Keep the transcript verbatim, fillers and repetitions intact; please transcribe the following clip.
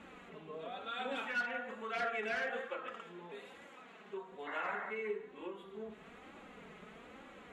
तो खुदा की हिदायत उस पर नहीं। तो खुदा के दोस्तों